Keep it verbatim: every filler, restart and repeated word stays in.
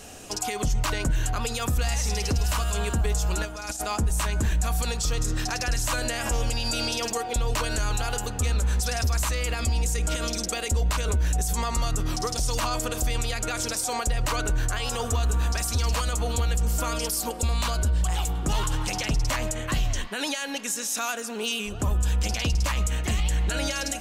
Don't care what you think. I'm a young flashy nigga, but fuck on your bitch whenever I start to sing. Come from the trenches, I got a son at home and he need me, I'm working no winner, I'm not a beginner. Swear if I say it, I mean it, say kill him, you better go kill him. It's for my mother, working so hard for the family, I got you, that's all my dad brother. I ain't no other, best I'm one of a one, if you find me, I'm smoking my mother. Ay, whoa, gang gang gang, ay, none of y'all niggas as hard as me, whoa, gang gang gang, ay, none of y'all niggas